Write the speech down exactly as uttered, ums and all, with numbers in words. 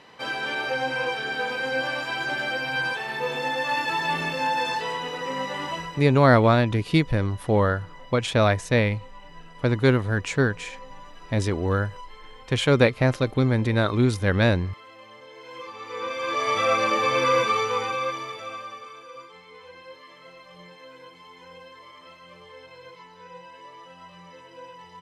Leonora wanted to keep him for, what shall I say, for the good of her church, as it were, to show that Catholic women do not lose their men.